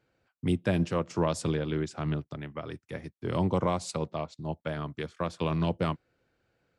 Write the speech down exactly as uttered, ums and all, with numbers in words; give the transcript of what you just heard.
miten George Russell ja Lewis Hamiltonin välit kehittyy. Onko Russell taas nopeampi? Jos Russell on nopeampi,